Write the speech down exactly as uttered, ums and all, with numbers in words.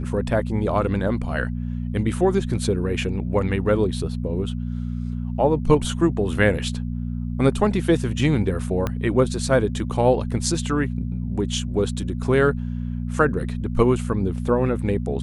for attacking the Ottoman Empire, and before this consideration, one may readily suppose, all of Pope's scruples vanished. On the twenty-fifth of June, therefore, it was decided to call a consistory which was to declare Frederick deposed from the throne of Naples